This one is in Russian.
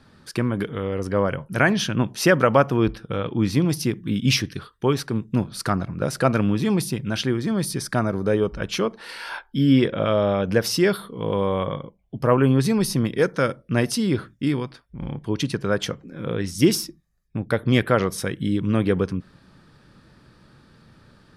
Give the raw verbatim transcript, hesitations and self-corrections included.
с кем я э, разговаривал. Раньше, ну, все обрабатывают э, уязвимости и ищут их поиском, ну, сканером, да, сканером уязвимостей, нашли уязвимости, сканер выдает отчет, и э, для всех э, управление уязвимостями – это найти их и вот э, получить этот отчет. Э, здесь, ну, как мне кажется, и многие об этом